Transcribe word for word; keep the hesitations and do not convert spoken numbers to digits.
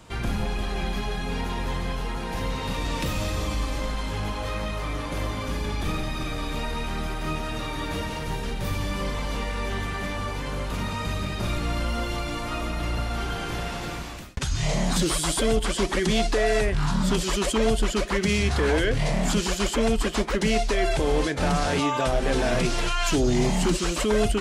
Su su su su suscribite, su su su su su suscribite, su su su su su suscribite, comenta y dale like, su su su su su